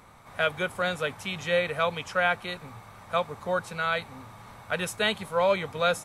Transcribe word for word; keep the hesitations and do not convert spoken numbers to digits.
have good friends like T J to help me track it and help record tonight. And I just thank you for all your blessings.